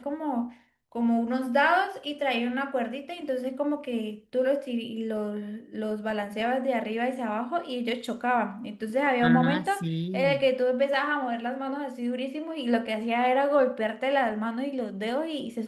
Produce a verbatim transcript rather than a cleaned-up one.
como, como unos dados y traía una cuerdita y entonces como que tú los, tir- y los, los balanceabas de arriba hacia abajo y ellos chocaban. Entonces había un Ah, momento en el sí. que tú empezabas a mover las manos así durísimo y lo que hacía era golpearte las manos y los dedos y, y se